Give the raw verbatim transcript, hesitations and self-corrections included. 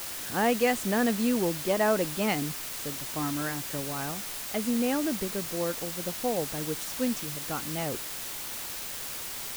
"I guess none of you will get out again," said the farmer after a while, as he nailed a bigger board over the hole by which Squinty had gotten out.